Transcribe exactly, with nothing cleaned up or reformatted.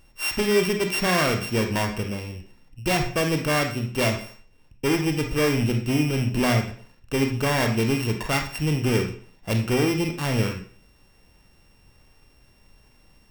Spinner in the charge, yelled Marcomain. Death on the gods of death. Over the thrones of doom and blood, there is God that is a craftsman good, and gold and iron,